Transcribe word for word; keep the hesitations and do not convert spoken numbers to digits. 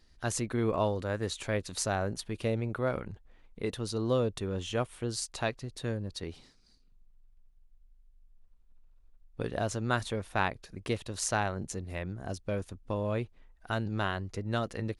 As he grew older, this trait of silence became ingrown. It was alluded to as Joffre's taciturnity. But as a matter of fact, the gift of silence in him, as both a boy and man, did not indicate